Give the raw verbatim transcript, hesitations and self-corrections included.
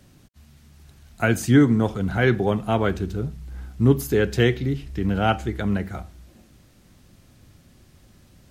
Als Jürgen noch in Heilbronn arbeitete, nutzte er täglich den Radweg am Neckar.